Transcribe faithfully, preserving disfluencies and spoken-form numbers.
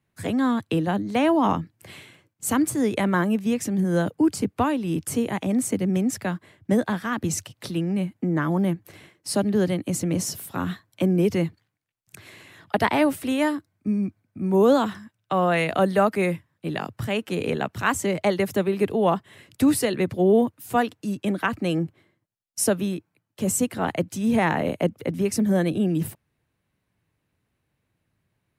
ringere eller lavere. Samtidig er mange virksomheder utilbøjelige til at ansætte mennesker med arabisk klingende navne. Sådan lyder den sms fra Annette. Og der er jo flere m- måder at, at lokke eller prikke eller presse, alt efter hvilket ord du selv vil bruge, folk i en retning, så vi kan sikre, at de her, at, at virksomhederne egentlig